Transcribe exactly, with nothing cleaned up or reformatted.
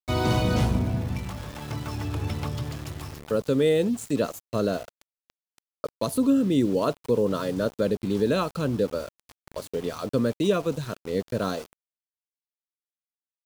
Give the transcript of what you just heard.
ප්‍රථමයෙන් සිරස්ඵල. පසුගාමී වාත් කොරෝනා එන්නත් වැඩපිළිවෙල අඛණ්ඩව. ඔස්ට්‍රේලියා අගමැති අවධාරණය කරයි.